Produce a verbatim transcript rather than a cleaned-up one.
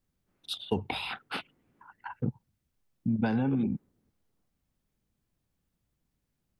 الصبح بنام.